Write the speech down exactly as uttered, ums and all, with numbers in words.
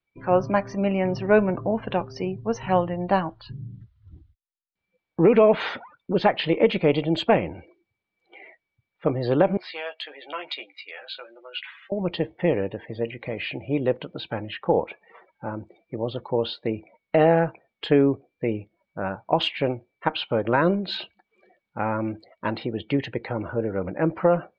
because Maximilian's Roman orthodoxy was held in doubt. Rudolf was actually educated in Spain. From his eleventh year to his nineteenth year, so in the most formative period of his education, he lived at the Spanish court. Um, he was, of course, the heir to the uh, Austrian Habsburg lands, um, and he was due to become Holy Roman Emperor.